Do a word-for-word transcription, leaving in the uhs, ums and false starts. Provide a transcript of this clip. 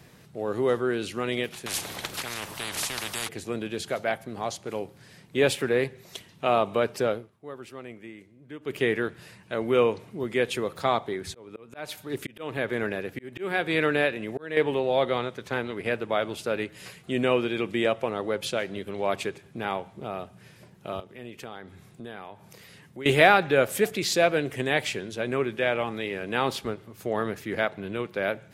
or whoever is running it. I don't know if Dave's here today because Linda just got back from the hospital yesterday. Uh, but uh, whoever's running the duplicator uh, will will get you a copy. So that's if you don't have internet. If you do have the internet and you weren't able to log on at the time that we had the Bible study, you know that it'll be up on our website and you can watch it now, uh, uh, anytime now. We had uh, fifty-seven connections. I noted that on the announcement form, if you happen to note that.